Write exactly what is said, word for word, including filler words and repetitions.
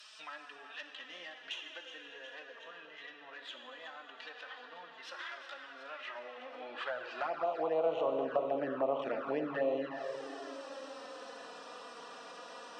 وما عنده الامكانيه باش يبدل هذا الكل، لانه رئيس الجمهوريه عنده ثلاثه حلول: يصحح القانون ويرجعوا فعل اللعبه، ولا يرجعوا للبرلمان مره اخرى. وين